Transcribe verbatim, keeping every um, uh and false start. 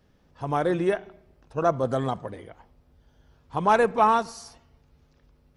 हमारे लिए थोड़ा बदलना पड़ेगा। हमारे पास